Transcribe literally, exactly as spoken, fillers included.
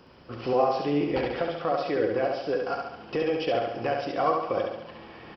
velocity, and it comes across here. That's the dead end shaft, and that's the output.